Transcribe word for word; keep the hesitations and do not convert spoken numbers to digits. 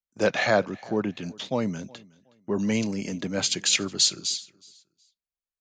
that had recorded employment were mainly in domestic services.